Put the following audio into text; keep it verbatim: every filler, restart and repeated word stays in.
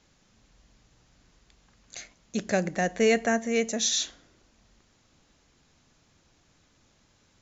и когда ты это ответишь